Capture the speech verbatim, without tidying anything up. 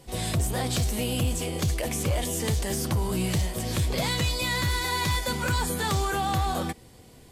значит видит, как сердце тоскует. Для меня это просто урок.